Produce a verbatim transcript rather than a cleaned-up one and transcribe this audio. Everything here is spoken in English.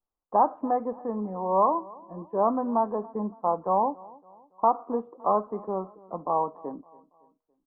Dutch magazine Mirror and German magazine Pardon published articles about him.